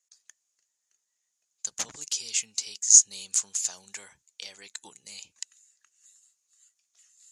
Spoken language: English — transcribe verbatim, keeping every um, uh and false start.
The publication takes its name from founder Eric Utne.